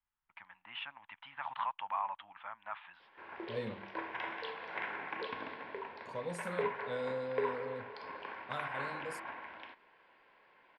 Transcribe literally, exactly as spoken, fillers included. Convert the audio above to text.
ريكومنديشن وتبتدي تاخد خطوه بقى على طول، فاهم؟ نفذ. ايوه خلاص تمام. آه انا حاليا بس